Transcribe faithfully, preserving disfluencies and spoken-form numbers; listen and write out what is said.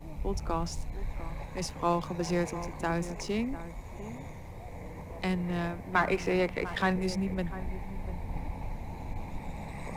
podcast is vooral gebaseerd op de Tao Te Ching. En, uh, maar ik, ik, ik ga dus niet met